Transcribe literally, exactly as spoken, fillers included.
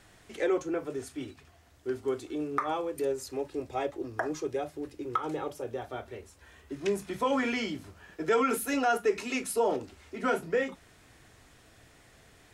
Hello to whenever they speak. We've got Ingawe, there's smoking pipe, Umusho, their food, Ingame outside their fireplace. It means before we leave, they will sing us the click song. It was made